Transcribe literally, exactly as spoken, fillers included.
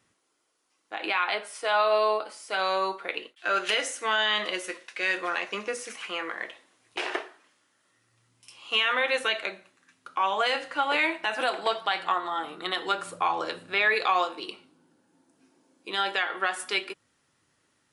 But yeah, it's so, so pretty. Oh, this one is a good one. I think this is Hammered. Yeah. Hammered is like a olive color. That's what it looked like online, and it looks olive, very olivey. You know, like that rustic.